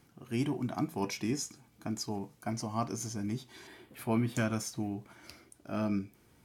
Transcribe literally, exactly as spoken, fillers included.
Rede und Antwort stehst. Ganz so, ganz so hart ist es ja nicht. Ich freue mich ja, dass du ähm,